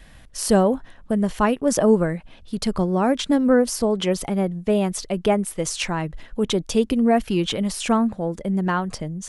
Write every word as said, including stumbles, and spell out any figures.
So, when the fight was over, he took a large number of soldiers and advanced against this tribe, which had taken refuge in a stronghold in the mountains.